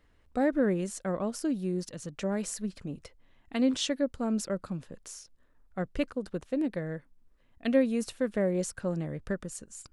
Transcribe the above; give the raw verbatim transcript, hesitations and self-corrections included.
Barberries are also used as a dry sweetmeat and in sugar plums or comfits, are pickled with vinegar, and are used for various culinary purposes.